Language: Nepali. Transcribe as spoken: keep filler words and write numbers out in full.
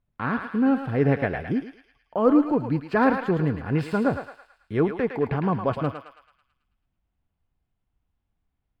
आफ्ना फाइदाका लागि अरूको विचार चोर्ने मानिससँग एउटै कोठामा बस्न